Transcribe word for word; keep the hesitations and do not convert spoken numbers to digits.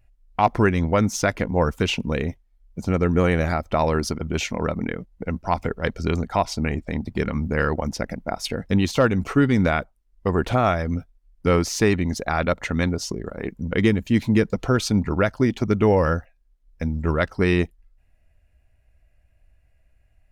operating one second more efficiently, it's another million and a half dollars of additional revenue and profit, right? Because it doesn't cost them anything to get them there one second faster. And you start improving that over time, those savings add up tremendously, right? And again, if you can get the person directly to the door and directly